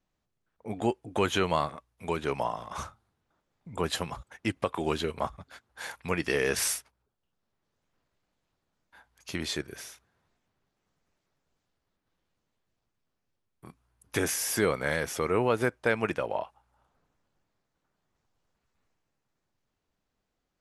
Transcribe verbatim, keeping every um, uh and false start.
ご、ごじゅうまん、ごじゅうまん、ごじゅうまん、一泊ごじゅうまん。無理です。厳しいです。ですよね。それは絶対無理だわ。